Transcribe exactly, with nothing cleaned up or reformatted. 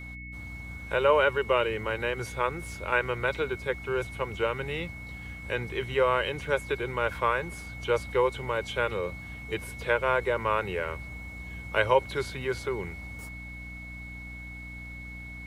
Hello everybody, my name is Hans. I'm a metal detectorist from Germany, and if you are interested in my finds, just go to my channel. It's Terra Germania. I hope to see you soon.